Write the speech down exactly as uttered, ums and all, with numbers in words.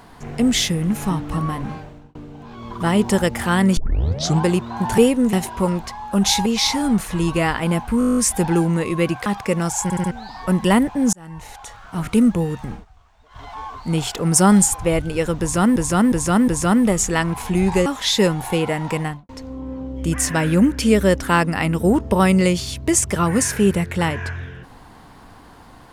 im schönen Vorpommern. Weitere Kraniche zum beliebten Trebenwerfpunkt und wie Schirmflieger einer Pusteblume über die Artgenossen und landen sanft auf dem Boden. Nicht umsonst werden ihre beson beson beson besonders langen Flügel auch Schirmfedern genannt. Die zwei Jungtiere tragen ein rotbräunlich bis graues Federkleid.